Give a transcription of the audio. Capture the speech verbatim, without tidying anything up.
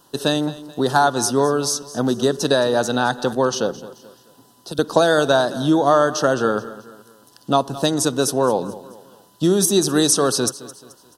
Everything we have is yours, and we give today as an act of worship, to declare that you are our treasure, not the things of this world. Use these resources